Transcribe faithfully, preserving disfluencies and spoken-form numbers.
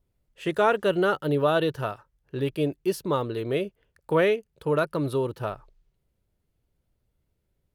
शिकार करना अनिवार्य था, लेकिन इस मामले में, क्वैं, थोड़ा कमज़ोर था